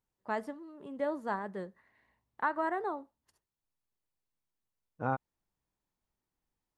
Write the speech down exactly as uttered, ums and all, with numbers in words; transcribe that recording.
quase um endeusada. Agora não.